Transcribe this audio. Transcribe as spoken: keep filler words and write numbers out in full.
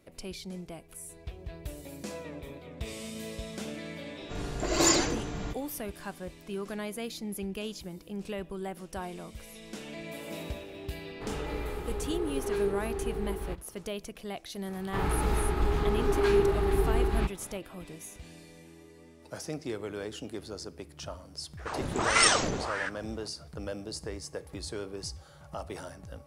Adaptation Index. The study also covered the organisation's engagement in global level dialogues. The team used a variety of methods for data collection and analysis and interviewed over five hundred stakeholders. I think the evaluation gives us a big chance, particularly because our members, the member states that we service, are behind them.